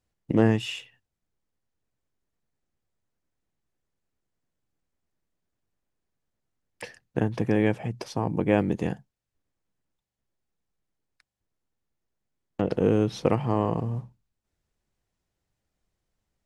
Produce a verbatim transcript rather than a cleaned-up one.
ماشي. لا انت كده جاي في حتة صعبة جامد يعني. أه، الصراحة